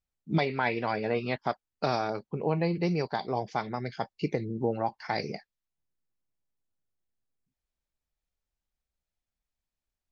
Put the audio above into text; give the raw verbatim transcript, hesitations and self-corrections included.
ใหม่ๆหน่อยอะไรเงี้ยครับเอ่อคุณโอ้นได้ได้มีโอกาสลองฟังบ้างไหมครับที่เป็นวงร็อกไทยอ่ะ